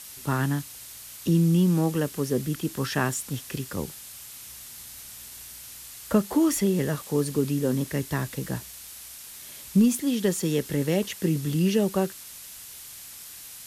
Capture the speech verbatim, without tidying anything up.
Pana in ni mogla pozabiti pošastnih krikov. Kako se je lahko zgodilo nekaj takega? Misliš, da se je preveč približal kak